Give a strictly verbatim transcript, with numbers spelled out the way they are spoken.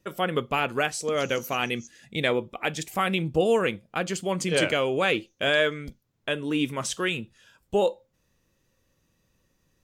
don't find him a bad wrestler. I don't find him, you know, I just find him boring. I just want him yeah. to go away um, and leave my screen. But